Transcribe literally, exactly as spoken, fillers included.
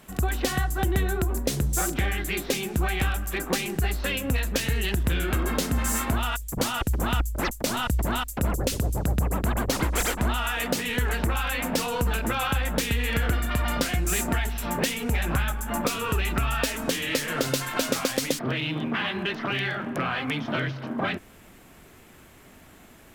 Bush Avenue, from Jersey scenes way up to Queens, they sing as millions do. My, my, my, my, my, my beer is Rheingold, a dry beer, friendly, freshening, and happily dry beer. Dry means clean and it's clear, dry means thirst when